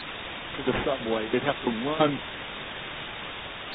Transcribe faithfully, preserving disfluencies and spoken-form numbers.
to the subway. They'd have to run